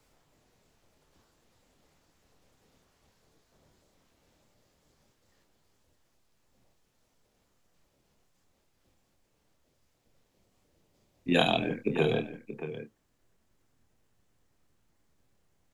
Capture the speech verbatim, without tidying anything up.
Ya evet, evet, evet.